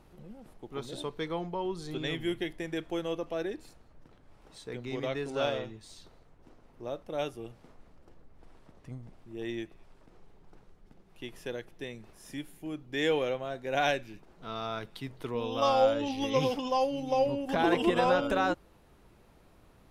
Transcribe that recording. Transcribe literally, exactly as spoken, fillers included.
Hum, pra você só pegar um baúzinho. Tu nem viu o que, que tem depois na outra parede? Isso é game um designs. Lá, lá atrás, ó. Tem... E aí? O que, que será que tem? Se fudeu, era uma grade. Ah, que trollagem. Lau, lau, lau, lau, o cara lau, querendo atrasar.